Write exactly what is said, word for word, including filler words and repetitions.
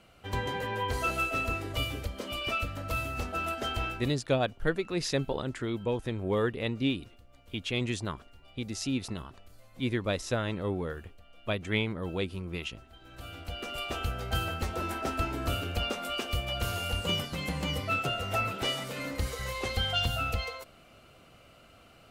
Then is God perfectly simple and true both in word and deed. He changes not, he deceives not, either by sign or word, by dream or waking vision.